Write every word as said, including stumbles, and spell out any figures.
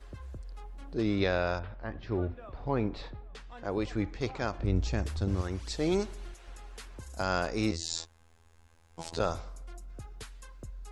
the uh, actual point at which we pick up in chapter nineteen uh, is after